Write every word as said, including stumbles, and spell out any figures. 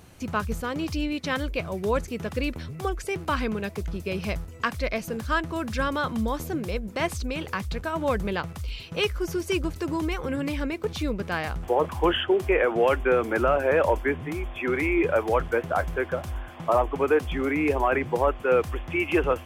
Pakistani TV channel के awards की तकरीब मुल्क से बाहर मुनक्किद की गई है। एक्टर एहसन खान को ड्रामा मौसम में बेस्ट मेल एक्टर का अवार्ड मिला। एक खुसूसी गुफ्तगू में उन्होंने हमें कुछ यूँ बताया। बहुत खुश हूँ कि अवार्ड मिला है, obviously jury award best actor का, और आपको पता है ज्यूरी हमारी बहुत प्रेस्टीजियस